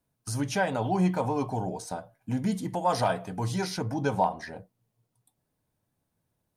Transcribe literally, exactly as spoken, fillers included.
Звичайна логіка великороса: любіть і поважайте, бо гірше буде вам же.